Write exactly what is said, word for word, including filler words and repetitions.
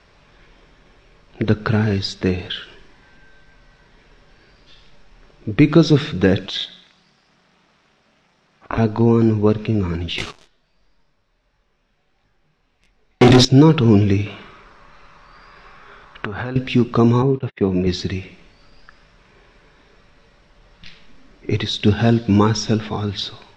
The cry is there. Because of that, I go on working on you. It is not only to help you come out of your misery, it is to help myself also.